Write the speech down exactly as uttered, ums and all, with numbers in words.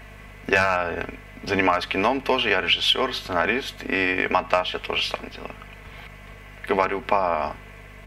Я занимаюсь кином тоже, я режиссер, сценарист, и монтаж я тоже сам делаю. Говорю по